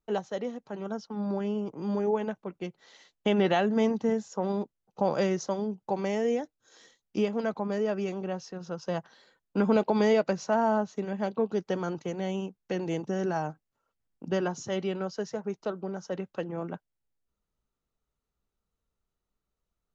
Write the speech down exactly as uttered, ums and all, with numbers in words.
las series españolas son muy, muy buenas porque generalmente son, co- eh, son comedia y es una comedia bien graciosa, o sea, no es una comedia pesada, sino es algo que te mantiene ahí pendiente de la, de la serie. No sé si has visto alguna serie española.